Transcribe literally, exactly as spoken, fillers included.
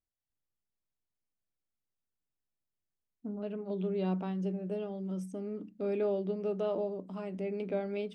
Umarım olur ya, bence neden olmasın. Öyle olduğunda da o hallerini görmeyi